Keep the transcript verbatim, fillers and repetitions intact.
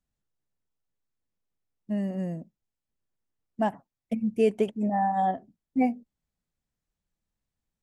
うんうん。まあ、典型的な、ね、